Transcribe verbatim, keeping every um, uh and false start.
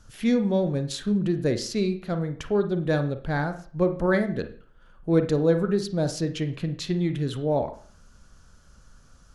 Few moments whom did they see coming toward them down the path but Brandon, who had delivered his message and continued his walk.